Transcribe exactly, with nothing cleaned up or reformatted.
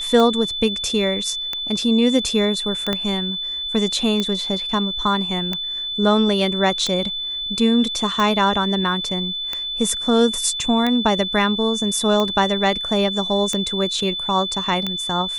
filled with big tears, and he knew the tears were for him, for the change which had come upon him, lonely and wretched, doomed to hide out on the mountain, his clothes torn by the brambles and soiled by the red clay of the holes into which he had crawled to hide himself.